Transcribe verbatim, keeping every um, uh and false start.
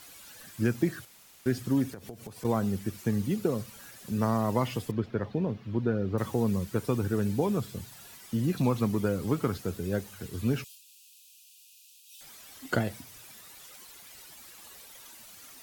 Для тих, хто реєструється по посиланню під цим відео, на ваш особистий рахунок буде зараховано п'ятсот гривень бонусу, і їх можна буде використати як знижку. Кайф.